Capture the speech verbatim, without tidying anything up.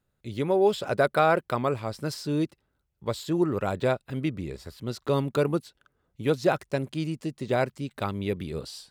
یِمَو اوس اداکار کمل ہاسنَس سۭتۍ وسول راجا ایم بی بی ایسَس منٛز کٲم کٔرمٕژ، یۄس زِ اکھ تنقیٖدی تہٕ تجارتی کامیٲبی ٲس۔